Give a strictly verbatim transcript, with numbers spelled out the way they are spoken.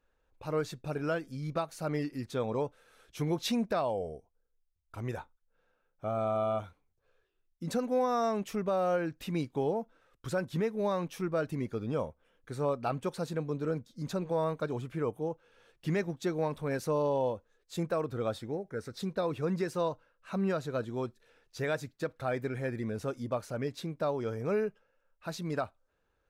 팔월 십팔일 날 이 박 삼 일 일정으로 중국 칭다오 갑니다. 아, 인천공항 출발팀이 있고 부산 김해공항 출발팀이 있거든요. 그래서 남쪽 사시는 분들은 인천공항까지 오실 필요 없고 김해국제공항 통해서 칭다오로 들어가시고, 그래서 칭다오 현지에서 합류하셔가지고 제가 직접 가이드를 해드리면서 이 박 삼 일 칭다오 여행을 하십니다.